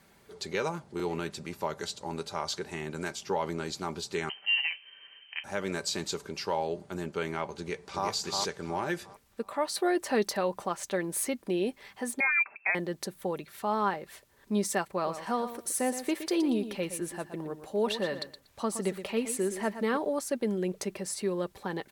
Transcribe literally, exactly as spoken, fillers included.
Together, we all need to be focused on the task at hand, and that's driving these numbers down. Having that sense of control and then being able to get past this second wave. The Crossroads Hotel cluster in Sydney has now expanded to forty-five. New South Wales Health says fifteen new cases have been reported. Positive cases have now also been linked to Casula Planet